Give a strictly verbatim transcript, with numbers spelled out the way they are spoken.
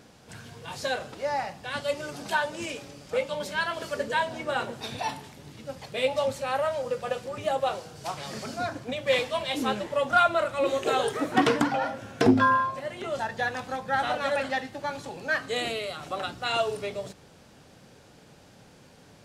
Laser? Iya. Yeah. Kagak, ini lebih canggih. Bengkong sekarang udah pada canggih, Bang. Bengkong sekarang udah pada kuliah, Bang. Wah, bener. Ini Bengkong S satu programmer kalau mau tahu. Serius. Sarjana programmer ngapain jadi tukang sunat? Ye, yeah, Abang nggak tahu Bengkong.